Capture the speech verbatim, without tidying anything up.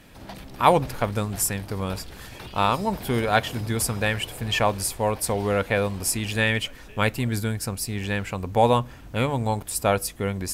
I would have done the same, to be honest. Uh, I'm going to actually do some damage to finish out this fort, so we're ahead on the siege damage. My team is doing some siege damage on the bottom, and I'm going to start securing this